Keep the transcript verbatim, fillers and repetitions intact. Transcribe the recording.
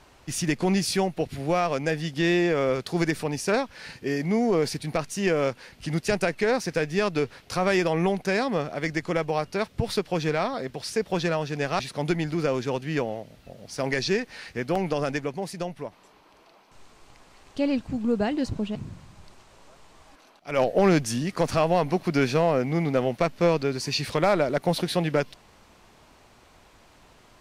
Ici, les conditions pour pouvoir naviguer, euh, trouver des fournisseurs. Et nous, euh, c'est une partie euh, qui nous tient à cœur, c'est-à-dire de travailler dans le long terme avec des collaborateurs pour ce projet-là et pour ces projets-là en général. Jusqu'en deux mille douze à aujourd'hui, on, on s'est engagé et donc dans un développement aussi d'emploi. Quel est le coût global de ce projet ? Alors, on le dit, contrairement à beaucoup de gens, nous, nous n'avons pas peur de, de ces chiffres-là. La, la construction du bateau